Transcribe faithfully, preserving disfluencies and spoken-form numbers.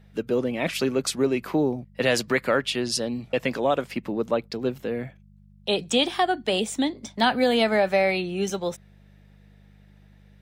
The building actually looks really cool. It has brick arches, and I think a lot of people would like to live there. It did have a basement, not really ever a very usable